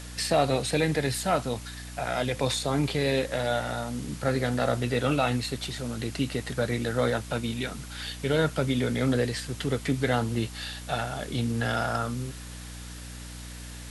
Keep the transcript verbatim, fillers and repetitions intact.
Esatto, se l'è interessato, eh, le posso anche ehm, pratica andare a vedere online se ci sono dei ticket per il Royal Pavilion. Il Royal Pavilion è una delle strutture più grandi eh, in, ehm,